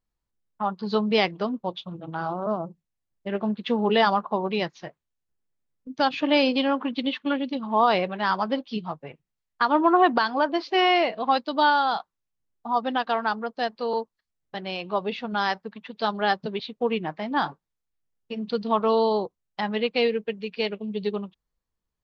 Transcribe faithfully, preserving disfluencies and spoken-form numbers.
আমার তো জম্বি একদম পছন্দ না। ও, এরকম কিছু হলে আমার খবরই আছে। কিন্তু আসলে এই যেরকম জিনিসগুলো যদি হয় মানে আমাদের কি হবে? আমার মনে হয় বাংলাদেশে হয়তোবা হবে না, কারণ আমরা তো এত মানে গবেষণা এত কিছু তো আমরা এত বেশি করি না, তাই না? কিন্তু ধরো আমেরিকা ইউরোপের দিকে এরকম যদি কোনো